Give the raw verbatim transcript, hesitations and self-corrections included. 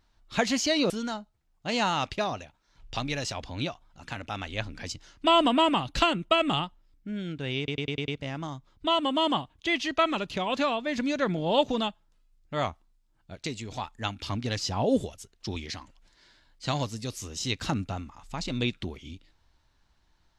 还是先有丝呢？哎呀，漂亮！旁边的小朋友啊，看着斑马也很开心。妈妈，妈妈，看斑马。嗯，对，斑马。妈妈，妈妈，这只斑马的条条为什么有点模糊呢？是吧？呃，这句话让旁边的小伙子注意上了。小伙子就仔细看斑马，发现没对。